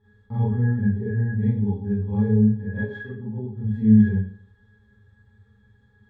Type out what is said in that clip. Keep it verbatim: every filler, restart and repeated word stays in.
outer and inner mingled in violent, inextricable confusion.